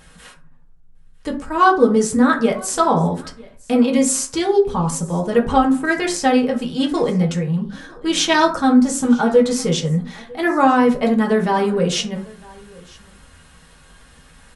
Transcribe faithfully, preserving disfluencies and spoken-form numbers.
The problem is not yet solved, and it is still possible that upon further study of the evil in the dream, we shall come to some other decision and arrive at another valuation of